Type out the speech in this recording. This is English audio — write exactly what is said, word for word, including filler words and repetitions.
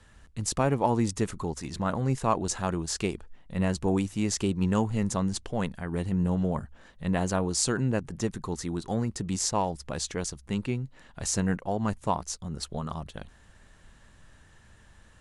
In spite of all these difficulties, my only thought was how to escape, and as Boethius gave me no hint on this point, I read him no more, and as I was certain that the difficulty was only to be solved by stress of thinking, I centered all my thoughts on this one object.